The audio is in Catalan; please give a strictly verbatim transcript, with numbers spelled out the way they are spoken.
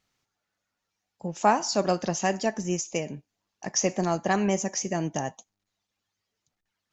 Ho fa sobre el traçat ja existent, excepte en el tram més accidentat.